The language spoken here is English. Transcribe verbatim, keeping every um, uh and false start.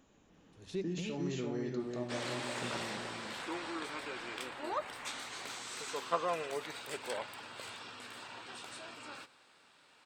Please show me the way to Tama. 좋은 걸로 사줘야지. 어? 그러니까 가방 어디 있을 거야?